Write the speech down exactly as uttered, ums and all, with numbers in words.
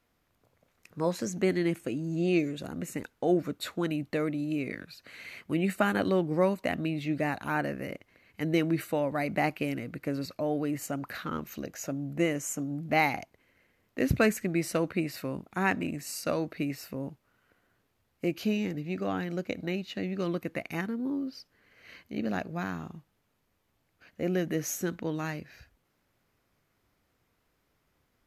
Most has been in it for years. I'm saying over twenty, thirty years. When you find that little growth, that means you got out of it. And then we fall right back in it because there's always some conflict, some this, some that. This place can be so peaceful. I mean, so peaceful. It can. If you go out and look at nature, you go look at the animals, and you be like, wow, they live this simple life.